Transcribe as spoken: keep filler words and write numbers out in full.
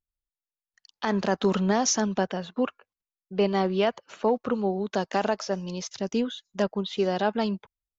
En retornar a Sant Petersburg, ben aviat fou promogut a càrrecs administratius de considerable importància.